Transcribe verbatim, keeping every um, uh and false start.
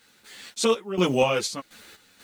So it really was something